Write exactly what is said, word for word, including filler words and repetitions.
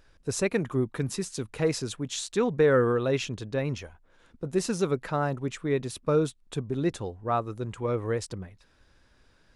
The second group consists of cases which still bear a relation to danger, but this is of a kind which we are disposed to belittle rather than to overestimate.